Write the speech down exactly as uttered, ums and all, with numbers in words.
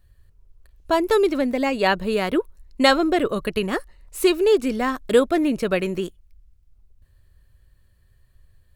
పంతొమ్మిది వందల యాభై ఆరు నవంబరు ఒకటిన సివ్నీ జిల్లా రూపొందించబడింది.